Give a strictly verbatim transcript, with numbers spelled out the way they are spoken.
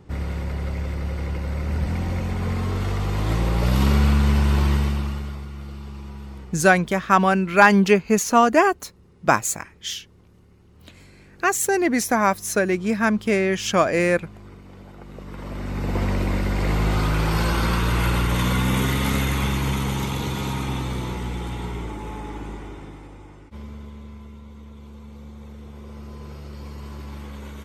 زان که همان رنج حسادت بسش. از سن بیست و هفت سالگی هم که شاعر